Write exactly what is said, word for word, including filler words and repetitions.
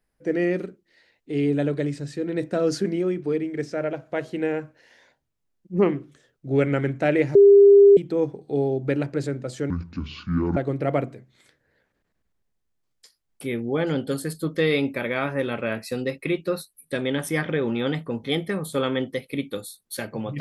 tener eh, la localización en Estados Unidos y poder ingresar a las páginas mm, gubernamentales o ver las presentaciones de la contraparte. Qué bueno, entonces tú te encargabas de la redacción de escritos, ¿también hacías reuniones con clientes o solamente escritos? O sea, como